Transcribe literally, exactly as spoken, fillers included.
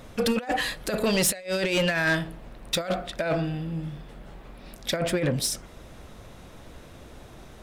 Cultura está começando a na George, um, George Williams.